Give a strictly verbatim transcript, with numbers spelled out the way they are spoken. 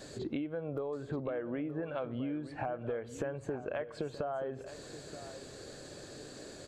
Even those who by reason of use have their senses exercised